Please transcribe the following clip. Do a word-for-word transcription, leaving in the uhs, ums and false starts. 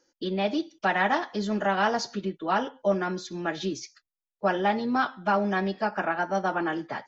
Inèdit per ara és un regal espiritual on em submergisc, quan l'ànima va una mica carregada de banalitats.